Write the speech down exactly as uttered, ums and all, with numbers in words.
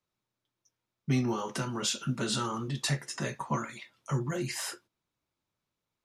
Meanwhile, Damrus and Bazan detect their quarry, a wraith.